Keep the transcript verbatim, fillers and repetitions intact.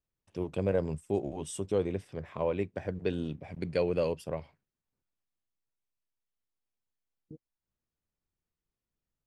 وكاميرا من فوق والصوت يقعد يلف من حواليك. بحب ال... بحب الجو ده قوي بصراحة.